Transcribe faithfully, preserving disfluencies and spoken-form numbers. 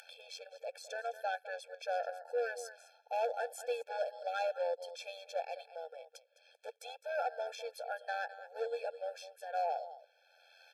with external factors which are, of course, all unstable and liable to change at any moment. The deeper emotions are not really emotions at all.